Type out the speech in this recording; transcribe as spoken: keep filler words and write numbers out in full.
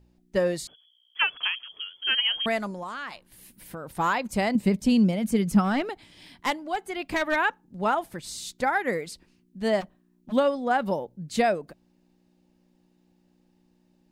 those ran them live for five, ten, fifteen minutes at a time. And what did it cover up? Well, for starters, the low-level joke